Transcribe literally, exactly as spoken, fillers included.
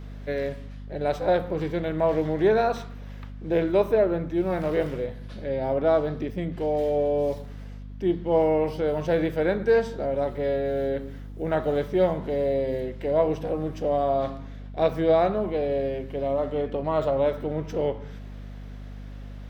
eh, en la sala de exposiciones Mauro Muriedas del doce al veintiuno de noviembre. Eh, habrá veinticinco tipos de bonsái diferentes. La verdad que una colección que, que va a gustar mucho a, al ciudadano, que, que la verdad que Tomás agradezco mucho